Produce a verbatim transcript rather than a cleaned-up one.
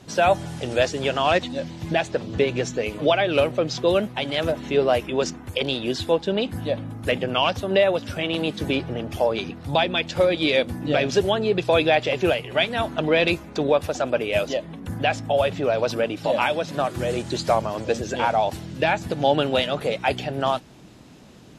Self, invest in your knowledge. Yep. That's the biggest thing. What I learned from school, I never feel like it was any useful to me. Yeah. Like the knowledge from there was training me to be an employee. By my third year, yeah. like was it one year before I graduated, I feel like right now I'm ready to work for somebody else. Yeah. That's all I feel I was ready for. Yeah. I was not ready to start my own business yeah. at all. That's the moment when, okay, I cannot